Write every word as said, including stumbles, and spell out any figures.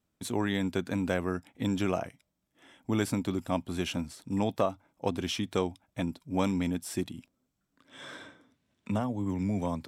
oriented endeavor in July. We listened to the compositions Nota, Odrešitev, and One Minute City. Now we will move on